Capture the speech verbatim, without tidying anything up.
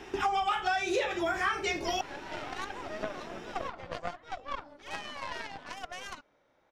เอามาวัดเลยเฮียมันอยู่ข้างๆเตียงกู